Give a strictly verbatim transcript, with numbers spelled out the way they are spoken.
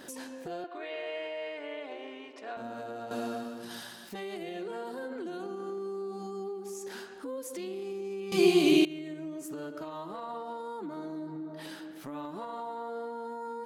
the greater villain loose, who steals the common from